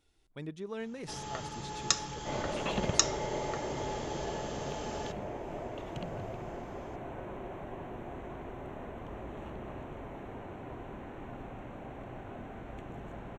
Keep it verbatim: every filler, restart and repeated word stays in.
When did you learn this? Asked his chief.